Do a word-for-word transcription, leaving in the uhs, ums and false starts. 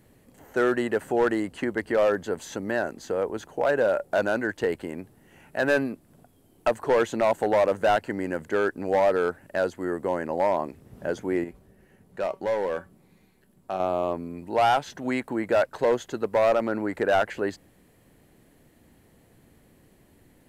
thirty to forty cubic yards of cement. So it was quite a, an undertaking. And then, of course, an awful lot of vacuuming of dirt and water as we were going along, as we got lower. Um, last week we got close to the bottom and we could actually